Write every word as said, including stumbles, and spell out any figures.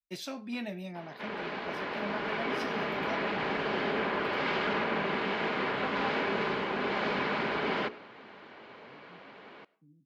Eso viene bien a la gente, lo que pasa es que una pena se